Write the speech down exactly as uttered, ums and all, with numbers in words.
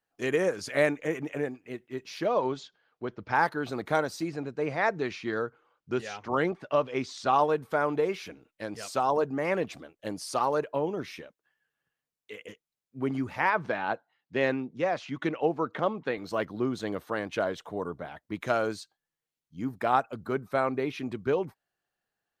It is. And, and, and it, it shows with the Packers and the kind of season that they had this year, the yeah. strength of a solid foundation and yep. solid management and solid ownership. It, when you have that, then yes, you can overcome things like losing a franchise quarterback because you've got a good foundation to build